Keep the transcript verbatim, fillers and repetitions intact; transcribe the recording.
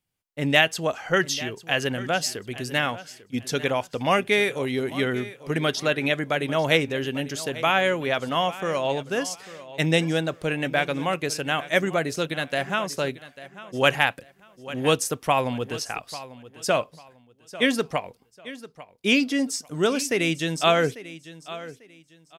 And that's what hurts you as an investor, because now you took it off the market, or you're, you're pretty much letting everybody know, hey, there's an interested buyer, we have an offer, all of this. And then you end up putting it back on the market. So now everybody's looking at that house like, what happened? What's the problem with this house? So here's the problem. Here's the problem. Agents, real estate agents are